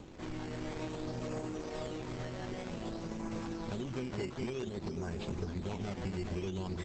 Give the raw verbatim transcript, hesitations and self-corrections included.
I do think it's really make it nice because you don't have to use really long